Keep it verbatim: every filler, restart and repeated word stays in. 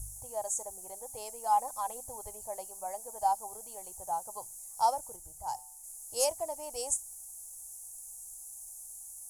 மத்திய அரசிடம் இருந்து தேவையான அனைத்து உதவிகளையும் வழங்குவதாக உறுதியளித்ததாகவும் அவர் குறிப்பிட்டார். ஏற்கனவே தேச